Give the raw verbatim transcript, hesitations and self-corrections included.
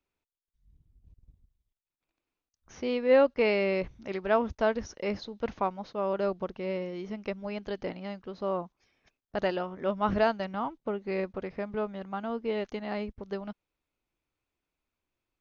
Sí, veo que el Brawl Stars es súper famoso ahora porque dicen que es muy entretenido incluso para los, los más grandes, ¿no? Porque, por ejemplo, mi hermano que tiene ahí pues, de unos